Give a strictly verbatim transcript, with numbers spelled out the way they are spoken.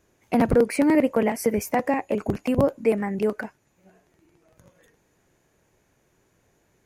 En la producción agrícola se destaca el cultivo de mandioca.